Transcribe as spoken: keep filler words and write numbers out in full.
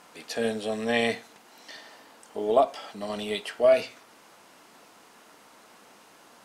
The turns on there all up, ninety each way.